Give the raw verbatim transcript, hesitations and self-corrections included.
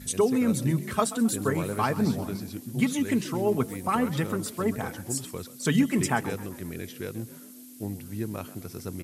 Stolium's new Custom Spray five in one gives you control with five different spray patterns, so you can tackle